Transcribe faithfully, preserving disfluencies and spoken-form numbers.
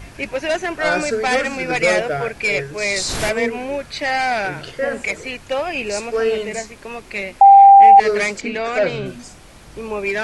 Y pues va a ser un programa uh, muy so padre, muy variado, porque pues va a haber mucha un quesito y lo vamos a meter así como que entre tranquilón y, y movidón.